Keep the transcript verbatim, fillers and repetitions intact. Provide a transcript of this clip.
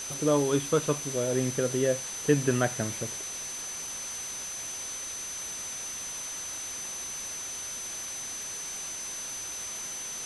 بس لو شوية شطة صغيرين كده دي تدي النكهة مش أكتر.